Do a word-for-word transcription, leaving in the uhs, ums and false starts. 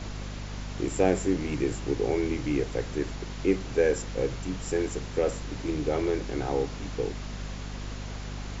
Decisive leaders would only be effective if there's a deep sense of trust between government and our people.